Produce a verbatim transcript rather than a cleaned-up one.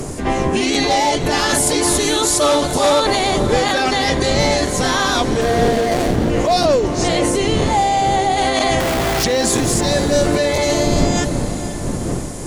Il est assis sur son trône éternel désormais. Oh, Jésus est, Jésus s'est levé.